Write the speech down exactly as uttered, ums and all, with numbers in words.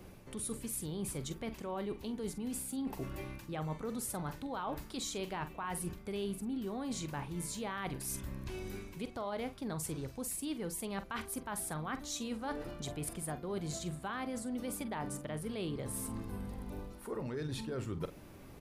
autossuficiência de petróleo em dois mil e cinco e a uma produção atual que chega a quase três milhões de barris diários. Vitória que não seria possível sem a participação ativa de pesquisadores de várias universidades brasileiras. Foram eles que ajudaram